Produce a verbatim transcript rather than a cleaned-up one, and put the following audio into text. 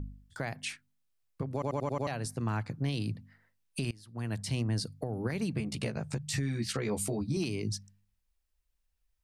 scratch. But what, what, what, what does the market need is when a team has already been together for two, three or four years,